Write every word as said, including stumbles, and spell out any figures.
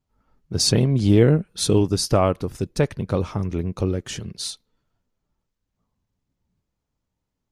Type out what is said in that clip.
The same year saw the start of the Technical Handling Collections.